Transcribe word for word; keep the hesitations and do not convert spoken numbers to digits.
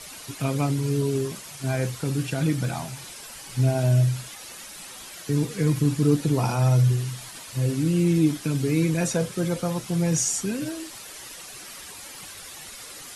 Eu tava no, na época do Charlie Brown. Na, eu, eu fui por outro lado. Aí também, nessa época eu já tava começando